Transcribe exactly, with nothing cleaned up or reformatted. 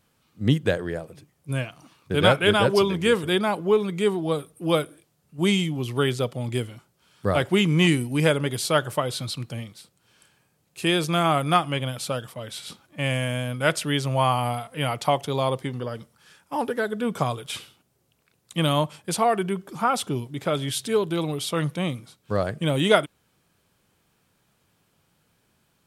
meet that reality. Yeah, they're that, not. They're not willing to give it. They're not willing to give it what what we was raised up on giving. Right. Like we knew we had to make a sacrifice in some things. Kids now are not making that sacrifice, and that's the reason why you know I talk to a lot of people and be like, I don't think I could do college. You know, it's hard to do high school because you're still dealing with certain things. Right. You know, you got